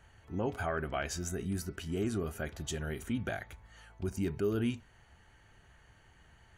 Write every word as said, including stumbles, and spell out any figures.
low-power devices that use the piezo effect to generate feedback, with the ability